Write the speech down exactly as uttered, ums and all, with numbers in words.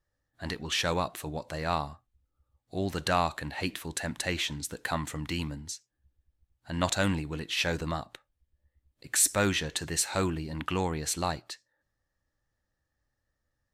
and it will show up for what they are, all the dark and hateful temptations that come from demons. And not only will it show them up, exposure to this holy and glorious light